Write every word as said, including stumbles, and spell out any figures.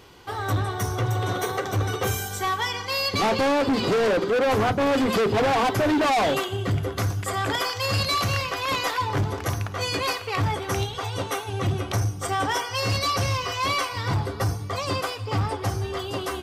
হাতে দিচ্ছে পুরো হাতে দিচ্ছে সবাই হাত তালি দাও